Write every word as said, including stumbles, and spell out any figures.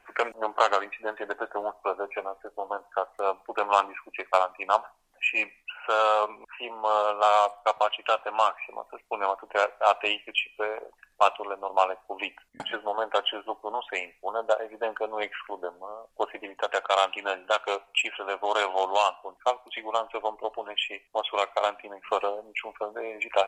Suntem în prag al incidenței de peste unsprezece în acest moment ca să putem lua în discuție carantina și să fim la capacitate maximă, să spunem, atât pe A T I cât și pe paturile normale COVID. În acest moment acest lucru nu se impune, dar evident că nu excludem posibilitatea carantinării. Dacă cifrele vor evolua într-un fel, cu siguranță vom propune și măsura carantinei fără niciun fel de ezitare.